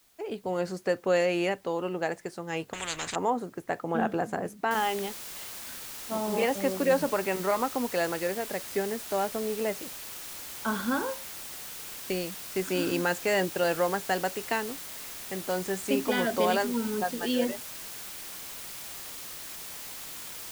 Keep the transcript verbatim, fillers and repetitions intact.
Y con eso usted puede ir a todos los lugares que son ahí como los más famosos, que está como la Plaza de Mm. España. Vieras que es Oh, curioso porque en Roma como que las mayores atracciones todas son iglesias. ajá. Sí, sí, sí, y más que dentro de Roma está el Vaticano. Entonces sí, Sí, como claro, todas tiene las, como las mucho. Y mayores. es,